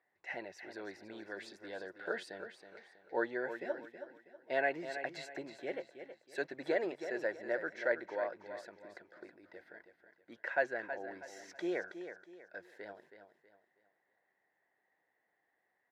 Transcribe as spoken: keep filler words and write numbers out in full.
tennis was always me versus the other person, or you're a failure. And I just, I just didn't get it. So at the beginning it says I've never tried to go out and do something completely different because I'm always scared of failing.